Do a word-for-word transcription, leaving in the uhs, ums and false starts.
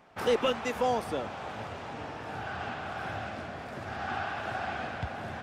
Très bonne défense.